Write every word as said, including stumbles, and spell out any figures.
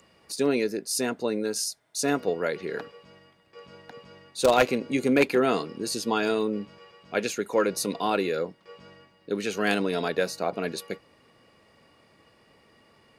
it's doing is it's sampling this sample right here. So I can you can make your own. This is my own. I just recorded some audio. It was just randomly on my desktop, and I just picked